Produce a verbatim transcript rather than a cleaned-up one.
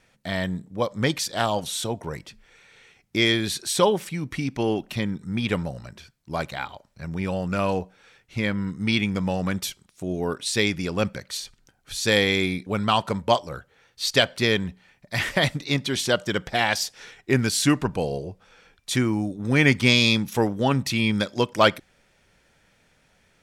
And what makes Al so great is so few people can meet a moment like Al. And we all know him meeting the moment for, say, the Olympics. Say, when Malcolm Butler stepped in and intercepted a pass in the Super Bowl to win a game for one team that looked like